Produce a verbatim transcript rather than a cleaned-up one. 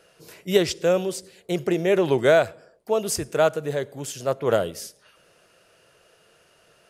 E estamos em primeiro lugar quando se trata de recursos naturais.